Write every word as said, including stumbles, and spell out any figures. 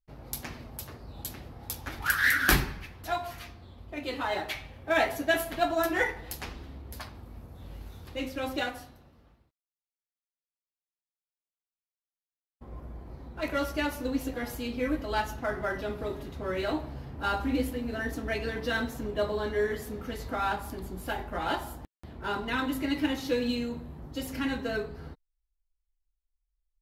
Oh, gotta get high up. All right, so that's the double under. Thanks, Girl Scouts. Hi Girl Scouts, Luisa Garcia here with the last part of our jump rope tutorial. Uh, previously we learned some regular jumps, some double unders, some crisscross, and some side cross. Um, now I'm just going to kind of show you just kind of the